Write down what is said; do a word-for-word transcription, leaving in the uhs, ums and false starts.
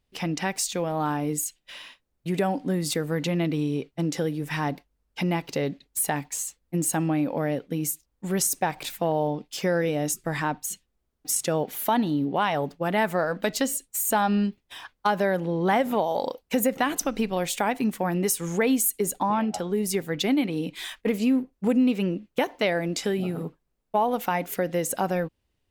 contextualize, you don't lose your virginity until you've had connected sex in some way, or at least respectful, curious, perhaps still funny, wild, whatever, but just some other level. Because if that's what people are striving for, and this race is on yeah. to lose your virginity, but if you wouldn't even get there until you uh-huh. qualified for this other